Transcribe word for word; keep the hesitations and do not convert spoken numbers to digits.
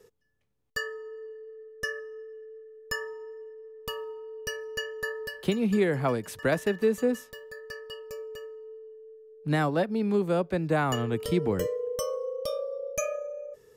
Can you hear how expressive this is? Now let me move up and down on the keyboard.